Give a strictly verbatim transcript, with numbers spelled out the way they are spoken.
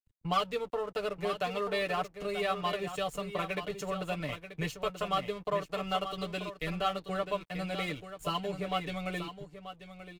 മാധ്യമപ്രവർത്തകർക്ക് തങ്ങളുടെ രാഷ്ട്രീയ മതവിശ്വാസം പ്രകടിപ്പിച്ചുകൊണ്ട് തന്നെ നിഷ്പക്ഷ മാധ്യമപ്രവർത്തനം നടത്തുന്നതിൽ എന്താണ് കുഴപ്പം എന്ന നിലയിൽ സാമൂഹ്യ മാധ്യമങ്ങളിൽ